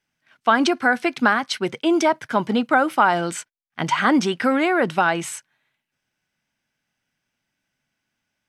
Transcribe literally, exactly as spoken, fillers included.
Find your perfect match with in-depth company profiles and handy career advice.